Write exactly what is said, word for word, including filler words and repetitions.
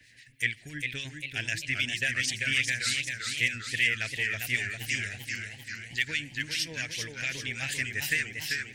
el culto a las divinidades griegas entre la población judía. Llegó incluso a colocar una imagen de Zeus